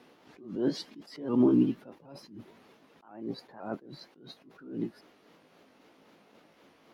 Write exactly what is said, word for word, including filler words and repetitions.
Du wirst die Zeremonie verpassen. Eines Tages wirst du König sein.